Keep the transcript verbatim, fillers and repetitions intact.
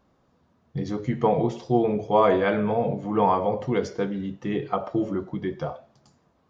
Les occupants austro-hongrois et allemands, voulant avant tout la stabilité, approuvent le coup d'État.